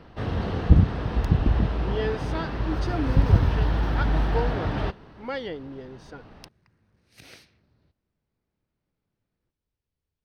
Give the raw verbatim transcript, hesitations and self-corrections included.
Mmiɛnsa nkyɛmu nwɔtwe akokɔ nwɔtwe ma yɛn mmiɛnsa.